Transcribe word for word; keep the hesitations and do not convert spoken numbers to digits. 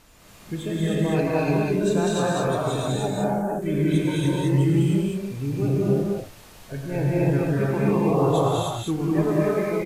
Present your mind inside my consciousness. If you use you will. Again, there are people who will never